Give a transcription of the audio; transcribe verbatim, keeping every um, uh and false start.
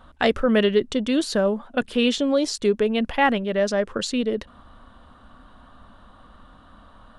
I permitted it to do so, occasionally stooping and patting it as I proceeded.